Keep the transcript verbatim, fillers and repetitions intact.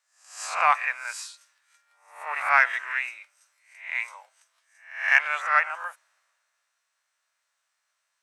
stuck in this forty-five degree angle. And is the right number?